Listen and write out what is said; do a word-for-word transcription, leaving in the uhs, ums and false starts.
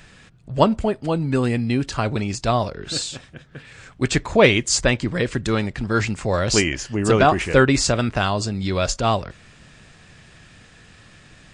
one point one million new Taiwanese dollars, which equates, thank you, Ray, for doing the conversion for us. Please, we really appreciate it. It's about thirty-seven thousand U S dollars.